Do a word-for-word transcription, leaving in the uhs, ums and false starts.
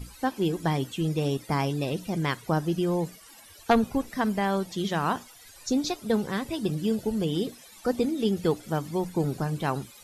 phát biểu bài chuyên đề tại lễ khai mạc qua video. Ông Kurt Campbell chỉ rõ, chính sách Đông Á-Thái Bình Dương của Mỹ có tính liên tục và vô cùng quan trọng.